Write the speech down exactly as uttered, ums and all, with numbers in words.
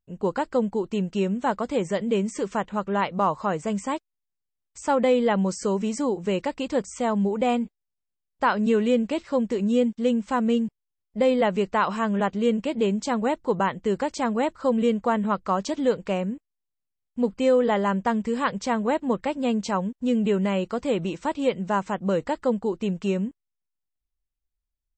của các công cụ tìm kiếm và có thể dẫn đến sự phạt hoặc loại bỏ khỏi danh sách. Sau đây là một số ví dụ về các kỹ thuật ét e o mũ đen. Tạo nhiều liên kết không tự nhiên, link farming. Đây là việc tạo hàng loạt liên kết đến trang web của bạn từ các trang web không liên quan hoặc có chất lượng kém. Mục tiêu là làm tăng thứ hạng trang web một cách nhanh chóng, nhưng điều này có thể bị phát hiện và phạt bởi các công cụ tìm kiếm.